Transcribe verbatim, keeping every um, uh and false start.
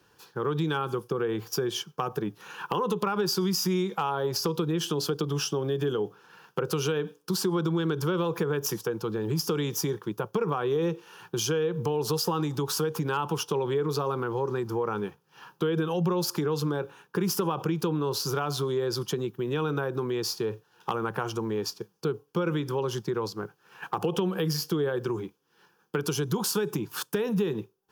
rodina, do ktorej chceš patriť. A ono to práve súvisí aj s touto dnešnou svetodušnou nedeľou. Pretože tu si uvedomujeme dve veľké veci v tento deň v histórii cirkvi. Tá prvá je, že bol zoslaný Duch Svätý na apoštolov v Jeruzaleme v Hornej dvorane. To je jeden obrovský rozmer. Kristova prítomnosť zrazu je s učeníkmi nielen na jednom mieste, ale na každom mieste. To je prvý dôležitý rozmer. A potom existuje aj druhý. Pretože Duch Svätý v ten deň